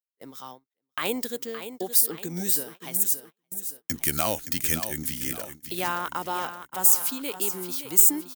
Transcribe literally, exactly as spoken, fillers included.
im Raum. Ein Drittel Obst und Gemüse, heißt es. Genau, die kennt irgendwie jeder. Ja, aber was viele eben nicht wissen,